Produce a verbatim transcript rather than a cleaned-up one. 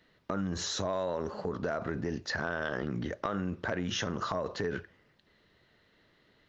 آن سال خورده ابر دلتنگ، آن پریشان خاطر